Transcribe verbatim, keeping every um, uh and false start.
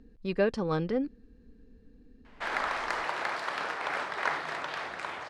You go to London?